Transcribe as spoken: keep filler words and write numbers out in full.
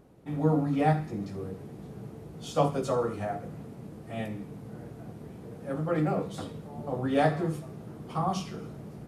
We're reacting to it, stuff that's already happened. And everybody knows a reactive posture